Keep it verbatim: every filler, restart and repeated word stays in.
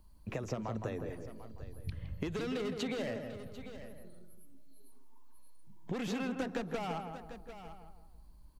ಕೆಲಸ ಮಾಡ್ತಾ ಇದೆ. ಇದರಲ್ಲಿ ಹೆಚ್ಚಿಗೆ ಪುರುಷರಿರ್ತಕ್ಕಂಥ